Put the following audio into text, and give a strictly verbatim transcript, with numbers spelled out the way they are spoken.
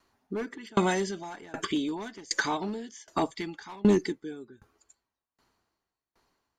Möglicherweise war er Prior des Karmels auf dem Karmelgebirge.